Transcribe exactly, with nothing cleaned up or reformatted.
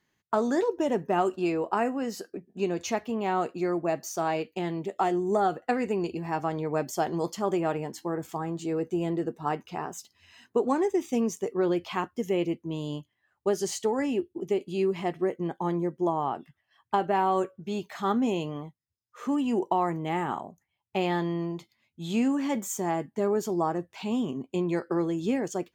A little bit about you. I was, you know, checking out your website, and I love everything that you have on your website, and we'll tell the audience where to find you at the end of the podcast. But one of the things that really captivated me was a story that you had written on your blog about becoming who you are now. And you had said there was a lot of pain in your early years. Like,